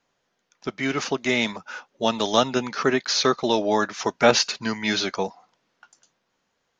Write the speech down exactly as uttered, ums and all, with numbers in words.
"The Beautiful Game" won the London Critics' Circle Award for Best New Musical.